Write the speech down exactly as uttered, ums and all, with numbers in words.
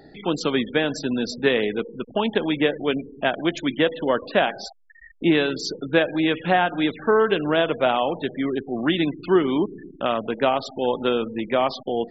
sequence of events in this day, the, the point that we get when at which we get to our text is that we have had, we have heard and read about. If you, if we're reading through uh, the gospel, the the gospel